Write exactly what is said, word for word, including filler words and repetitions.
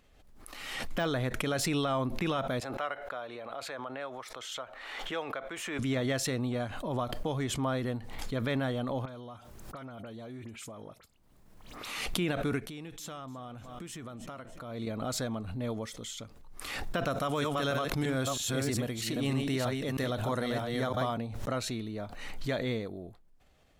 Tällä hetkellä sillä on tilapäisen tarkkailijan asema neuvostossa, jonka pysyviä jäseniä ovat Pohjoismaiden ja Venäjän ohella Kanada ja Yhdysvallat. Kiina pyrkii nyt saamaan pysyvän tarkkailijan aseman neuvostossa. Tätä tavoittelevat myös esimerkiksi Intia, Etelä-Korea, Japani, Brasilia ja E U.